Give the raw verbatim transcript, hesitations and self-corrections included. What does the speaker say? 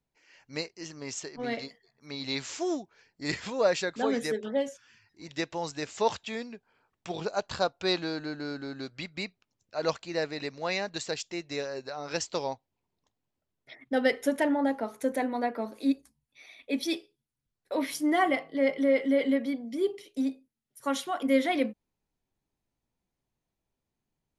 Mais, mais, c'est- mais, il Ouais. est, mais il est fou! Il est fou à chaque Non, fois, il, mais c'est dép- vrai. il dépense des fortunes pour attraper le, le, le, le, le bip bip alors qu'il avait les moyens de s'acheter des- un restaurant. Non, mais totalement d'accord, totalement d'accord. Il- Et puis, au final, le, le, le, le bip bip, il... franchement, déjà, il est